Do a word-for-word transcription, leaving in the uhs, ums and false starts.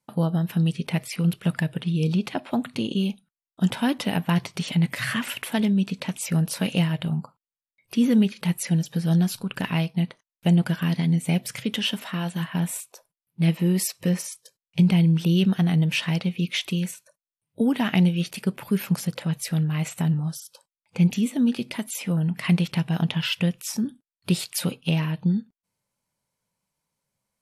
Urban vom Meditationsblog gabrielita punkt de und heute erwartet dich eine kraftvolle Meditation zur Erdung. Diese Meditation ist besonders gut geeignet, wenn du gerade eine selbstkritische Phase hast, nervös bist, in deinem Leben an einem Scheideweg stehst oder eine wichtige Prüfungssituation meistern musst. Denn diese Meditation kann dich dabei unterstützen, dich zu erden